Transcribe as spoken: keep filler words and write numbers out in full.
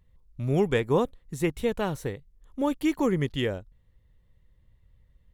মোৰ বেগত জেঠী এটা আছে। মই কি কৰিম এতিয়া?